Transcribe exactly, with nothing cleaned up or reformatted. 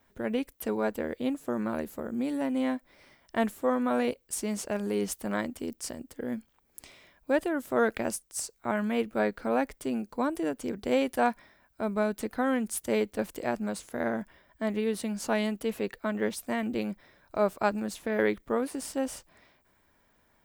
predict the weather informally for millennia and formally since at least the nineteenth century. Weather forecasts are made by collecting quantitative data about the current state of the atmosphere and using scientific understanding of atmospheric processes